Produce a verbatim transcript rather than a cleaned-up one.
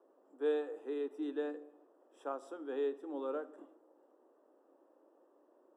ve heyetiyle, şahsım ve heyetim olarak